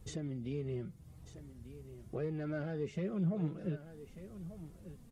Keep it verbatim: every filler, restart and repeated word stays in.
من دينهم، وإنما هذا شيء هم